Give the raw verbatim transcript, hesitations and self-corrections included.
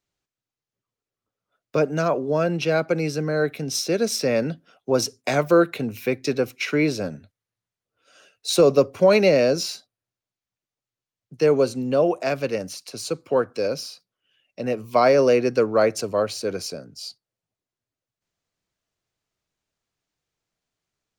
But not one Japanese American citizen was ever convicted of treason. So the point is, there was no evidence to support this, and it violated the rights of our citizens.